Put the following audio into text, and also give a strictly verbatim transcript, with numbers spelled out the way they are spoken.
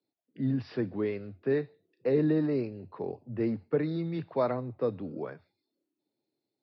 Il seguente è l'elenco dei primi quarantadue.